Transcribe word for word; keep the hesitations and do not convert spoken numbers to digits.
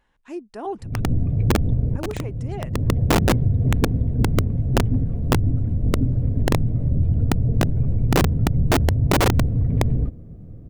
I don't. I wish I did.